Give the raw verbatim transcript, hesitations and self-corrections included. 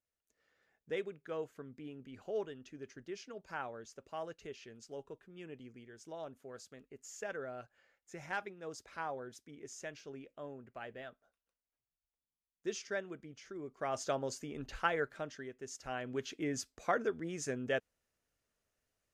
They would go from being beholden to the traditional powers, the politicians, local community leaders, law enforcement, et cetera, to having those powers be essentially owned by them. This trend would be true across almost the entire country at this time, which is part of the reason that